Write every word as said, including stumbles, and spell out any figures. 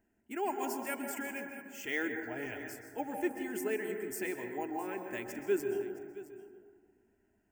You know what wasn't demonstrated? Shared plans. Over fifty years later, you can save on one line thanks to Visible.